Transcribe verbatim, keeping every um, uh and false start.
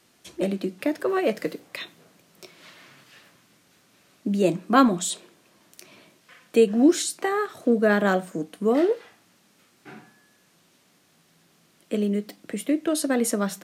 Eli tykkäätkö vai etkö tykkää? Bien, vamos. ¿Te gusta jugar al fútbol? Eli nyt pystyt tuossa välissä vastaamaan.